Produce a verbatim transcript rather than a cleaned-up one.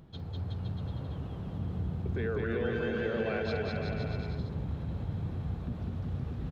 They are real, they are lasting.